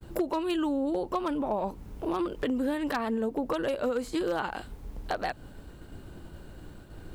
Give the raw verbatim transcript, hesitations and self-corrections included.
กูก็ไม่รู้ก็มันบอกว่ามันเป็นเพื่อนกันแล้วกูก็เลยเออเชื่อแต่แบบ